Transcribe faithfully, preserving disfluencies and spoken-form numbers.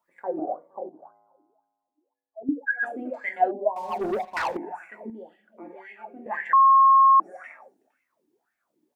海螺，海螺。I think I know why we have this.